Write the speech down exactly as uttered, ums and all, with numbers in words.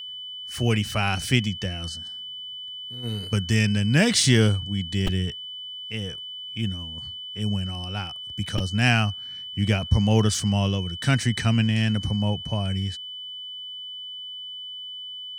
forty-five, fifty thousand. Mm. But then the next year we did it, it, you know, it went all out because now you got promoters from all over the country coming in to promote parties.